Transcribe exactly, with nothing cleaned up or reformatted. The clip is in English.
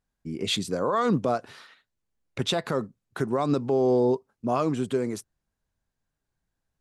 the issues of their own, but Pacheco could run the ball. Mahomes was doing his